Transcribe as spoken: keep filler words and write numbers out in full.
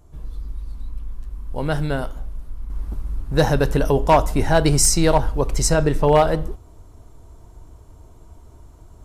ومهما ذهبت الأوقات في هذه السيرة واكتساب الفوائد